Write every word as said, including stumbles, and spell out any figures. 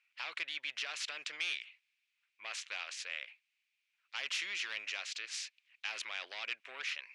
How could ye be just unto me? Must thou say. I choose your injustice as my allotted portion.